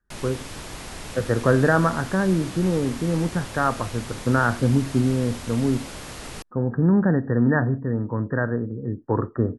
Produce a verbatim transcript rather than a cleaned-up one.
Pues se acercó al drama. Acá y tiene, tiene muchas capas el personaje, es muy siniestro, muy, como que nunca le terminás, viste, de encontrar el, el porqué.